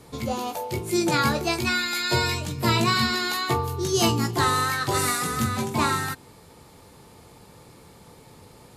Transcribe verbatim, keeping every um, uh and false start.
素直じゃないから言えなかった。